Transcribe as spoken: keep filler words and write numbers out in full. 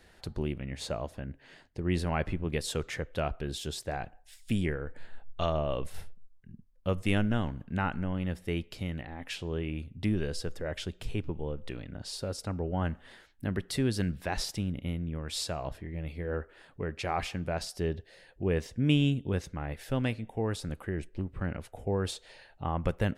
to believe in yourself. And the reason why people get so tripped up is just that fear of of the unknown, not knowing if they can actually do this, if they're actually capable of doing this. So that's number one. Number two is investing in yourself. You're going to hear where Josh invested with me, with my filmmaking course and the Careers Blueprint, of course, um, but then